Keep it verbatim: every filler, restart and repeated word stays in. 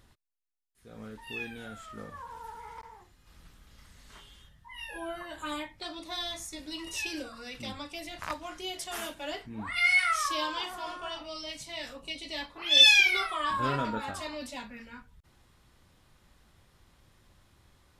আমার কই নিয়ে আসলো ওর আরেকটা বোধহয় সিবলিং ছিল লাইক আমাকে যে খবর দিয়েছে ওর ব্যাপারে সে আমায় ফোন করে বলেছে ওকে যদি এখন রেস্কিউ না করা হয় বাঁচানো যাবে না